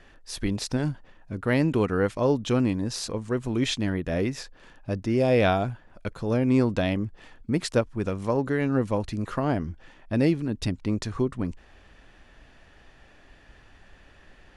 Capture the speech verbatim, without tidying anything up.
Spinster, a granddaughter of old John Innes of Revolutionary days, a D A R, a colonial dame, mixed up with a vulgar and revolting crime, and even attempting to hoodwink.